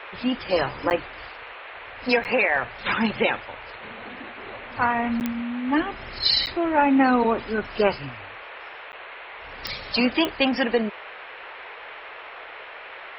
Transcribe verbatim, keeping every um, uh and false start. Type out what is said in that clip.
detail, like your hair, for example. I'm not sure I know what you're getting. Do you think things would have been